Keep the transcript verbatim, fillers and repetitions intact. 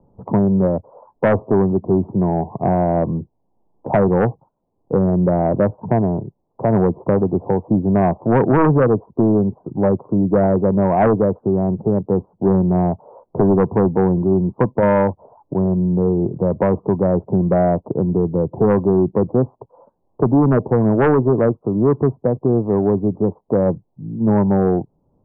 claim the Barstool Invitational um, title, and uh, that's kind of kind of what started this whole season off. What, what was that experience like for you guys? I know I was actually on campus when uh, Toledo played Bowling Green football, when they, the Barstool guys came back and did the tailgate, but just to be in that tournament, what was it like from your perspective, or was it just uh, normal